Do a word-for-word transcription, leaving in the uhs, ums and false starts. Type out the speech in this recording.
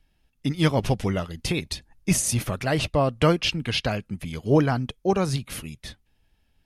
In ihrer Popularität ist sie vergleichbar deutschen Gestalten wie Roland oder Siegfried.